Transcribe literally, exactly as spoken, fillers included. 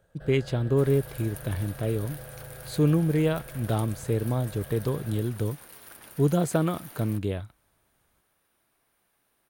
ᱯᱮ ᱪᱟᱸᱫᱳ ᱨᱮ ᱛᱷᱤᱨ ᱛᱟᱦᱮᱱ ᱛᱟᱭᱚᱢ ᱥᱩᱱᱩᱢ ᱨᱮᱭᱟᱜ ᱫᱟᱢ ᱥᱮᱨᱢᱟ ᱡᱚᱴᱮᱫᱚᱜ ᱧᱮᱞ ᱫᱚ ᱩᱫᱟᱹᱥᱟᱱᱟᱜ ᱠᱟᱱ ᱜᱮᱭᱟ ᱾